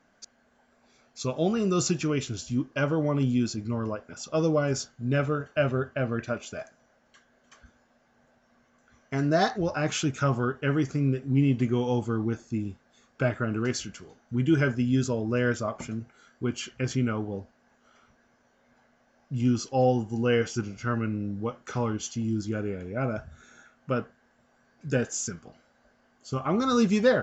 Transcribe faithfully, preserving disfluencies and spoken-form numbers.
So only in those situations do you ever want to use ignore likeness. Otherwise, never, ever, ever touch that. And that will actually cover everything that we need to go over with the background eraser tool. We do have the use all layers option, which, as you know, will use all of the layers to determine what colors to use, yada, yada, yada. But that's simple. So I'm going to leave you there.